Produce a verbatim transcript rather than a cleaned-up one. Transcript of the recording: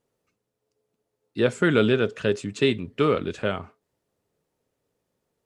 Jeg føler lidt, at kreativiteten dør lidt her.